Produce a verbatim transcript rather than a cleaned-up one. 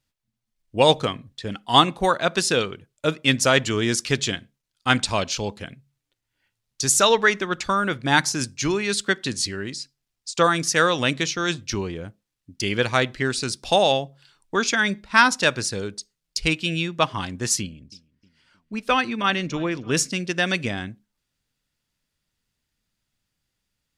Welcome to an encore episode of Inside Julia's Kitchen. I'm Todd Schulkin. To celebrate the return of Max's Julia scripted series, starring Sarah Lancashire as Julia, David Hyde Pierce as Paul, we're sharing past episodes taking you behind the scenes. We thought you might enjoy listening to them again.